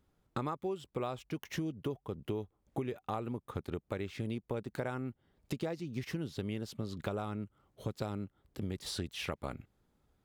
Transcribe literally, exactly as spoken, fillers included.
اما پوٚز پلاسٹک چھُ دۄہ کھۄتہٕ دۄہ کُلہِ عالمہٕ خٲطرٕ پریشٲنی پٲدٕ کران تِکیازِ یہِ چھُنہٕ زٔمیٖنس منٛز گلان، ہۄژان تہٕ میژِ سۭتۍ شرٛپان۔